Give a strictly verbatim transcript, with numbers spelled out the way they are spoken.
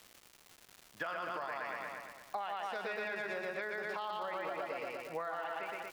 Done with Brian. All right, so then there's the, there's the Tom Brady update, where I think